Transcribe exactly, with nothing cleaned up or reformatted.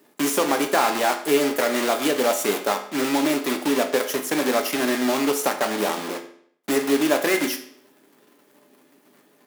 Insomma, l'Italia entra nella via della seta in un momento in cui la percezione della Cina nel mondo sta cambiando. Nel duemilatredici